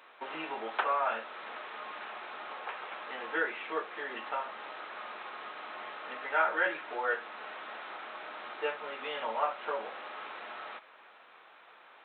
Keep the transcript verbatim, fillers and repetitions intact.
Unbelievable size in a very short period of time. And if you're not ready for it, definitely be in a lot of trouble.